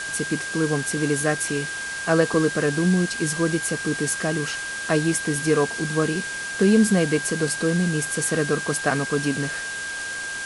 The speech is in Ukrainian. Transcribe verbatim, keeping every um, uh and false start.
під впливом цивілізації, але коли передумують і згодяться пити з калюж, а їсти з дірок у дворі, то їм знайдеться достойне місце серед оркостаноподібних.